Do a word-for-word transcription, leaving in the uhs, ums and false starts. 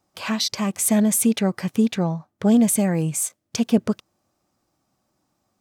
Hashtag San Isidro Cathedral, Buenos Aires. Ticket book.